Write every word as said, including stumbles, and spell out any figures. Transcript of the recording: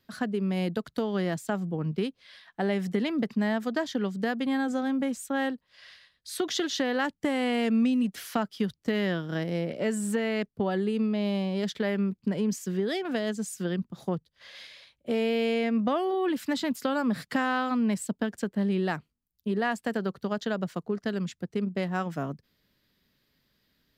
יחד עם דוקטור אסף ברונדי, על ההבדלים בתנאי העבודה של עובדי הבניין הזרים בישראל. סוג של שאלת מי נדפק יותר, איזה פועלים יש להם תנאים סבירים ואיזה סבירים פחות. בואו לפני שנצלול למחקר נספר קצת על הילה. הילה עשתה את הדוקטורט שלה בפקולטה למשפטים בהרווארד.